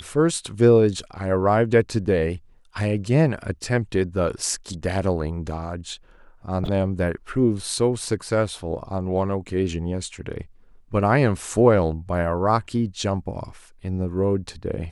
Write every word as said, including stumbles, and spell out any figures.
First village I arrived at today, I again attempted the skedaddling dodge on them that proved so successful on one occasion yesterday. But I am foiled by a rocky jump-off in the road today.